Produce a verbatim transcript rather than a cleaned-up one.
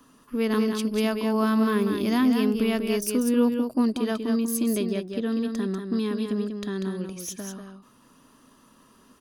kubeera mu kibuyaga ow'amaanyi era ng'embuyaga esuubirwa okukuntira ku misinde gya kilomita amakumi abiri mu ttaano buli ssaawa.